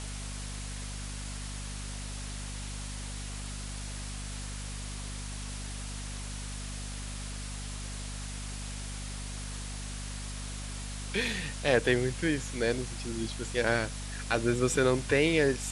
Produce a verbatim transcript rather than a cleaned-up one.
É, tem muito isso, né? No sentido de, tipo assim, ah, às vezes você não tem as